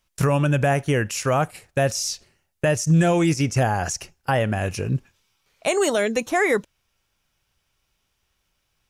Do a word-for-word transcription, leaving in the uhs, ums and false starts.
throw them in the back of your truck. That's that's no easy task, I imagine. And we learned the carrier